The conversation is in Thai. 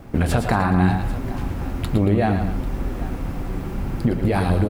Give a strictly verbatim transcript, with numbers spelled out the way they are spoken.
รัชกาลนะดูหรือยังหยุดยาวด้วย